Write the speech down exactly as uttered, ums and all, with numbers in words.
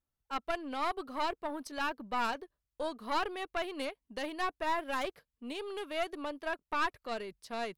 अपन नव घर पहुँचलाक बाद ओ घरमे पहिने दहिना पयर राखि निम्न वेद मन्त्रक पाठ करैत छथि।